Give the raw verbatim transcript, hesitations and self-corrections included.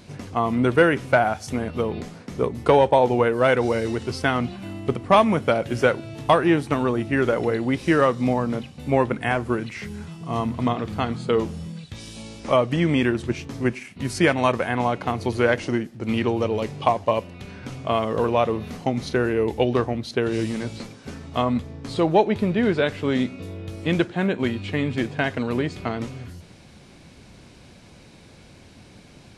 Um, they're very fast, and they, they'll, they'll go up all the way right away with the sound. But the problem with that is that our ears don't really hear that way. We hear out more, in a, more of an average um, amount of time. So uh, V U meters, which, which you see on a lot of analog consoles, they're actually the needle that'll like pop up, uh, or a lot of home stereo, older home stereo units. Um, so what we can do is actually independently change the attack and release time